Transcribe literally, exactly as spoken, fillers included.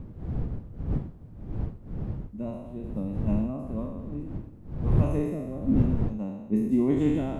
das versões. Né? Nossa, eu vou fazer isso agora mesmo. E hoje eu já